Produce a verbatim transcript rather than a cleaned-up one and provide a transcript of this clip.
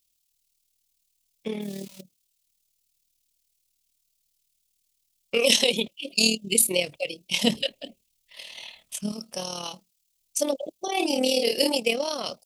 うん。いいんですね、やっぱり。そうか。その前に見える海では